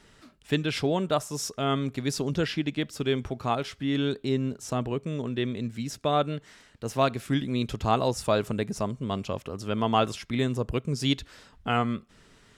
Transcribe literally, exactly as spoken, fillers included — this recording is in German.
finde schon, dass es ähm, gewisse Unterschiede gibt zu dem Pokalspiel in Saarbrücken und dem in Wiesbaden. Das war gefühlt irgendwie ein Totalausfall von der gesamten Mannschaft. Also wenn man mal das Spiel in Saarbrücken sieht, ähm,